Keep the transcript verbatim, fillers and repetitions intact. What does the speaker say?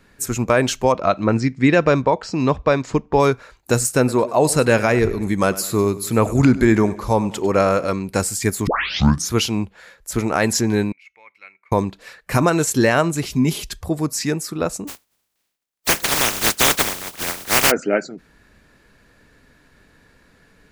zwischen beiden Sportarten. Man sieht weder beim Boxen noch beim Football, dass es dann so außer der Reihe irgendwie mal zu, zu einer Rudelbildung kommt oder ähm, dass es jetzt so zwischen, zwischen einzelnen Sportlern kommt. Kann man es lernen, sich nicht provozieren zu lassen? Kann man, das sollte man noch lernen. Gerade als Leistung.